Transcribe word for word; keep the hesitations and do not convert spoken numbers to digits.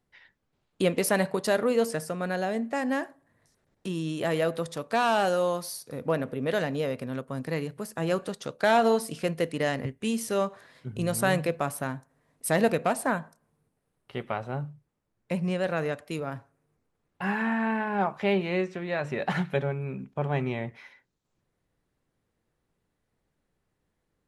Y empiezan a escuchar ruidos, se asoman a la ventana y hay autos chocados. eh, bueno, primero la nieve, que no lo pueden creer, y después hay autos chocados y gente tirada en el piso y no saben Ujú. qué pasa. ¿Sabes lo que pasa? ¿Qué pasa? Es nieve radioactiva. Ah, ok, es lluvia ácida, pero en forma de nieve.